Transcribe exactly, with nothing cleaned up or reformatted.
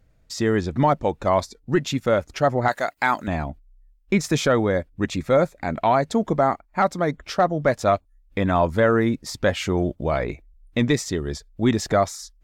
series of my podcast, Richie Firth Travel Hacker, out now. It's the show where Richie Firth and I talk about how to make travel better in our very special way. In this series, we discuss